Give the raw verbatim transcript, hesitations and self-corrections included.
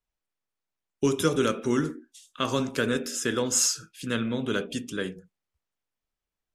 Auteur de la pole, Aaron Canet s'élance finalement de la pit lane.